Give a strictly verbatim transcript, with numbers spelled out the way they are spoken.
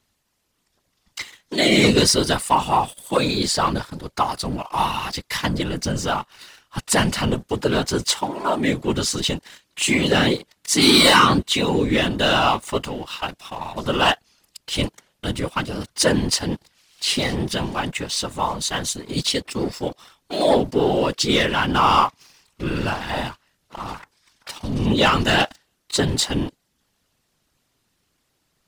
那个时候在法华会上的很多大众啊，就看见了，真是啊，啊赞叹的不得了，这是从来没有过的事情，居然这样久远的佛陀还跑得来听。那句话叫做真诚千真万确，十方三世一切诸佛莫不皆然啊，来啊啊，同样的真诚